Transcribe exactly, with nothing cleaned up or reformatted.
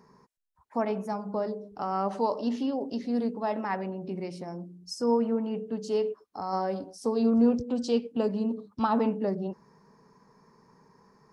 For example, uh, for if you if you require Maven integration, so you need to check uh, so you need to check plugin Maven plugin.